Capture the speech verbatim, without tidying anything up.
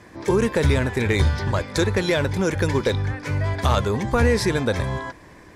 ഒരു കല്യാണത്തിനിടയിൽ മറ്റൊരു കല്യാണത്തിന് ഒരുക്കം കൂട്ടൽ, അതും പഴയ ശീലം തന്നെ.